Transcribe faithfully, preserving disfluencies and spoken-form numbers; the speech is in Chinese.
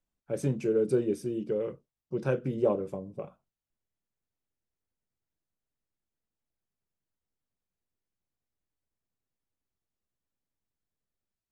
还是你觉得这也是一个不太必要的方法？